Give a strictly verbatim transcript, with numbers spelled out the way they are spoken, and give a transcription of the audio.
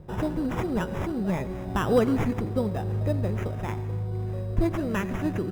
坚定信仰信念，把握历史主动的根本所在，推进马克思主